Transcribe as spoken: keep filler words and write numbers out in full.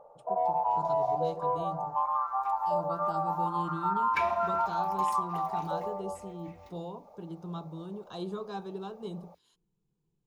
Tipo, botava boneca dentro. Aí eu botava a banheirinha, botava assim uma camada desse pó pra ele tomar banho, aí jogava ele lá dentro.